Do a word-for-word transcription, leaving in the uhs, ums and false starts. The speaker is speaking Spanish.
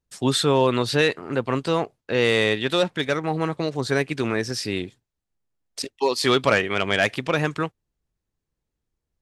Fuso, no sé, de pronto, eh, yo te voy a explicar más o menos cómo funciona aquí, tú me dices si, si, puedo- si voy por ahí. Bueno, mira, aquí por ejemplo,